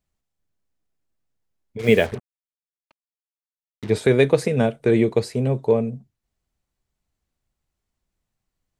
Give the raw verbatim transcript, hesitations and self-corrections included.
Mira, yo soy de cocinar, pero yo cocino con